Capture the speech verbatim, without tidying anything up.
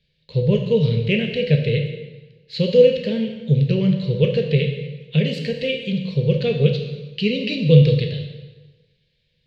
ᱠᱷᱚᱵᱚᱨ ᱠᱚ ᱦᱟᱱᱛᱮ ᱱᱟᱛᱮ ᱠᱟᱛᱮ ᱥᱚᱫᱚᱨᱮᱫ ᱠᱟᱱ ᱩᱢᱴᱟᱹᱣᱟᱱ ᱠᱷᱚᱵᱚᱨ ᱠᱟᱛᱮ ᱟᱹᱲᱤᱥ ᱠᱟᱛᱮ ᱤᱧ ᱠᱷᱚᱵᱚᱨ ᱠᱟᱜᱚᱡᱽ ᱠᱤᱨᱤᱧ ᱜᱤᱧ ᱵᱚᱱᱫᱚ ᱠᱮᱫᱟ।